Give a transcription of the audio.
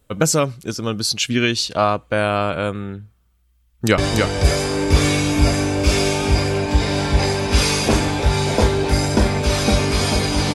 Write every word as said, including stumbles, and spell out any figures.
besser, ist immer ein bisschen schwierig, aber ähm, ja, ja.